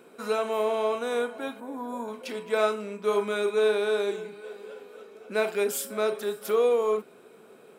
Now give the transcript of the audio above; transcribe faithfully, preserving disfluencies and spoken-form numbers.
زمانه بگو که گندم ری نه قسمت تو